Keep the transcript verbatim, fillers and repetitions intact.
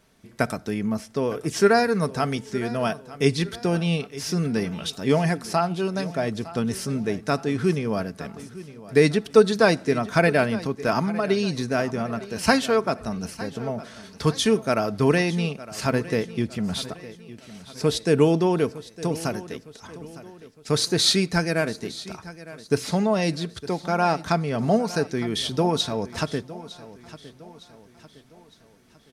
たかと言いますと、イスラエルの民というのはエジプトに住んでいました。よんひゃくさんじゅうねんかんエジプトに住んでいたというふうに言われています。でエジプト時代っていうのは彼らにとってあんまりいい時代ではなくて、最初良かったんですけれども、途中から奴隷にされていきました。そして労働力とされていった。そして虐げられていった。でそのエジプトから神はモーセという指導者を立て